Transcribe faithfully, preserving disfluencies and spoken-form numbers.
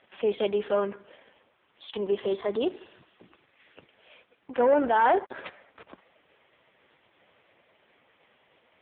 Face I D phone. It's going to be Face I D. Go on that.